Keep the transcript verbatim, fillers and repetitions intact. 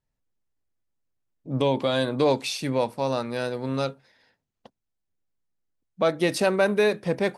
Dog aynı. Dog, Shiba falan yani bunlar. Bak geçen ben de Pepe